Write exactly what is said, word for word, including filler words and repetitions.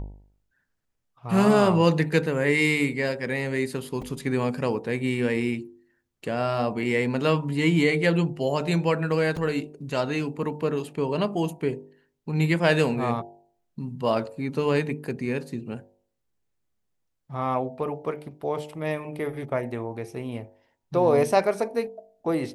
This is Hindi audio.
हाँ हाँ। बहुत दिक्कत है भाई, क्या करें भाई, सब सोच सोच के दिमाग खराब होता है कि भाई क्या। भाई यही मतलब यही है कि अब जो बहुत ही इंपॉर्टेंट होगा या थोड़ा ज्यादा ही ऊपर ऊपर उस पे होगा ना पोस्ट पे, उन्हीं के फायदे होंगे। हाँ। बाकी तो भाई दिक्कत ही है हर चीज में। हाँ, ऊपर ऊपर की पोस्ट में उनके भी फायदे हो गए, सही है। तो हम्म। ऐसा कर सकते, कोई